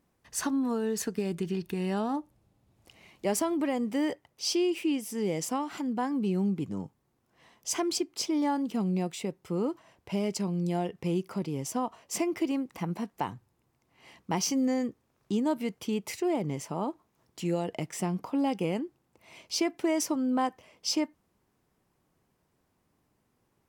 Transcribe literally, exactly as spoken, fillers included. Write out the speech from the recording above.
선물 소개해 드릴게요. 여성 브랜드 시휘즈에서 한방 미용 비누, 삼십칠 년 경력 셰프 배정열 베이커리에서 생크림 단팥빵, 맛있는 이너뷰티 트루엔에서 듀얼 액상 콜라겐, 셰프의 손맛 셰프